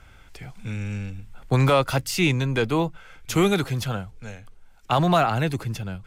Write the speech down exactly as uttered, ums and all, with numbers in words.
같아요. 음. 뭔가 같이 있는데도 조용해도 괜찮아요. 네. 아무 말 안 해도 괜찮아요.